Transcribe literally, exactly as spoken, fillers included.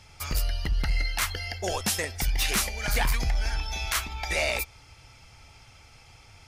Authenticate. Yeah. Bag.